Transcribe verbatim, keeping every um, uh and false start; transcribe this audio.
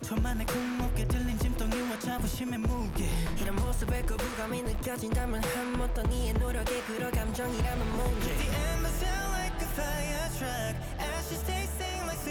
천만의 궁목에 들린 짐덩이와 자부심의 무게 이런 모습에 거부감이 느껴진다면 한 모덩이의 노력에 그럴 감정이라면 문제 The end but sound like a fire truck As she stays